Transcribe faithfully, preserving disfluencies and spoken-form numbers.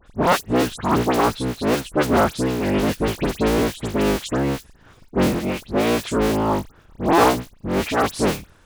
What is convalescence is progressing and if it continues to be extreme, when it's natural, well, we shall see.